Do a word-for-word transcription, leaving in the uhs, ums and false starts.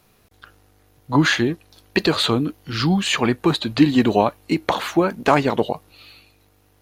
Gaucher, Peterson joue sur les postes d'ailier droit et parfois d'arrière droit.